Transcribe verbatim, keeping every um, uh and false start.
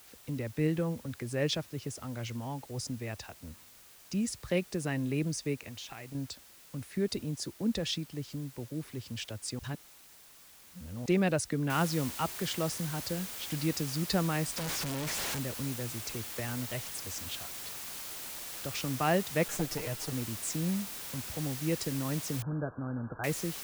in der Bildung und gesellschaftliches Engagement großen Wert hatten. Dies prägte seinen Lebensweg entscheidend und führte ihn zu unterschiedlichen beruflichen Stationen. Nachdem er das Gymnasium abgeschlossen hatte, studierte Sutermeister zunächst an der Universität Bern Rechtswissenschaft. Doch schon bald wechselte er zur Medizin und promovierte neunzehnhundertneununddreißig